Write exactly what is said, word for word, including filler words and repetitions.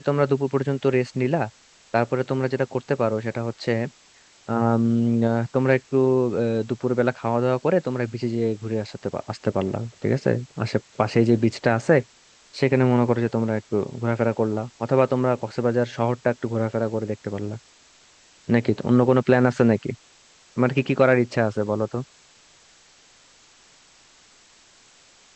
তোমরা দুপুর পর্যন্ত রেস্ট নিলা, তারপরে তোমরা যেটা করতে পারো সেটা হচ্ছে আম, আহ, তোমরা একটু দুপুর বেলা খাওয়া দাওয়া করে তোমরা বিচে যেয়ে ঘুরে আসতে পা- আসতে পারলা, ঠিক আছে? আশেপাশে যে বিচটা আছে সেখানে মনে করো যে তোমরা একটু ঘোরাফেরা করলা, অথবা তোমরা কক্সবাজার শহরটা একটু ঘোরাফেরা করে দেখতে পারলা। নাকি অন্য কোনো প্ল্যান আছে নাকি? তোমার কি কি করার ইচ্ছা আছে বলো তো?